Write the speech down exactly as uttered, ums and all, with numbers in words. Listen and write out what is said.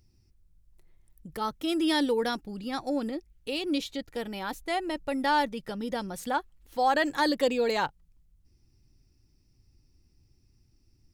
गाह्कें दियां लोड़ां पूरियां होन, एह् निश्चत करने आस्तै में भंडार दी कमी दा मसला फौरन हल्ल करी ओड़ेआ।